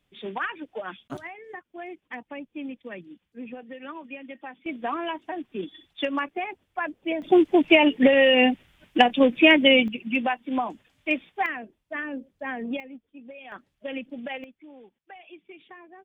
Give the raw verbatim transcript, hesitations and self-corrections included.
sauvage, quoi. La coin n'a pas été nettoyée. Le jour de l'an, on vient de passer dans la saleté. Ce matin, pas de personne pour faire le, l'entretien de, du, du bâtiment. C'est sale, sale, sale. Il y a les petits verres dans les poubelles et tout. Ben, il s'est chargé